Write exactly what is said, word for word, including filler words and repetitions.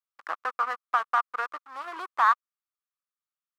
A pessoa vai passar por outra que nem ele tá.